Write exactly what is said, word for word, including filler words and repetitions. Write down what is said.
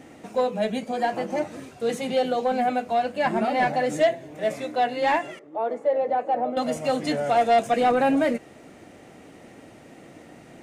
को भयभीत हो जाते थे, तो इसीलिए लोगों ने हमें कॉल किया, हमने आकर इसे रेस्क्यू कर लिया और इसे ले जाकर हम लोग इसके उचित पर्यावरण में